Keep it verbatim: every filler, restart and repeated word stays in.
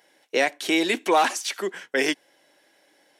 é aquele plástico...